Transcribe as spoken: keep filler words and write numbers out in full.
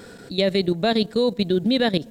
Il y avait du baricot puis du demi-barrique.